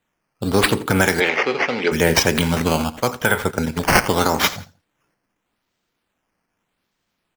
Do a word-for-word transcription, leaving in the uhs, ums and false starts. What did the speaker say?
Доступ к энергоресурсам является одним из главных факторов экономического роста.